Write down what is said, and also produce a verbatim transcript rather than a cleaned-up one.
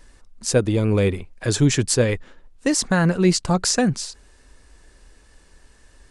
said the young lady, as who should say, "This man at least talks sense."